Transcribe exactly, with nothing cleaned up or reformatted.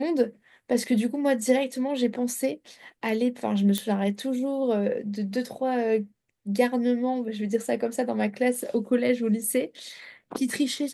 monde, parce que du coup, moi, directement, j'ai pensé aller, enfin, je me souviendrai toujours euh, de deux, trois euh, garnements, je vais dire ça comme ça, dans ma classe, au collège, au lycée, qui trichaient